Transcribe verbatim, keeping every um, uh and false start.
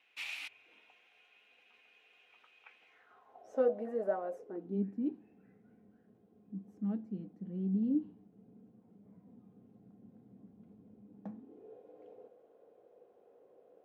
So this is our spaghetti. It's not yet ready.